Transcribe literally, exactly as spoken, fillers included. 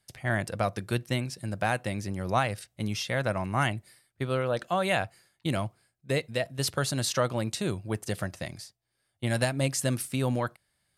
transparent about the good things and the bad things in your life, and you share that online, people are like, oh yeah, you know, they, that this person is struggling too with different things. You know, that makes them feel more